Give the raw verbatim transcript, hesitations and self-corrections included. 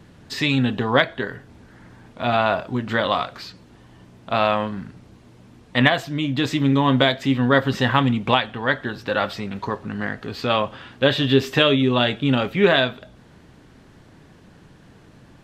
seen a director uh, with dreadlocks. Um, and that's me just even going back to even referencing how many black directors that I've seen in corporate America. So that should just tell you, like, you know, if you have